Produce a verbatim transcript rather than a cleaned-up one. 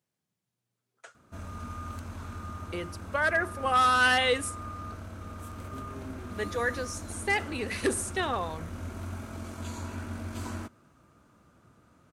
It's butterflies! But Georgia sent me this stone.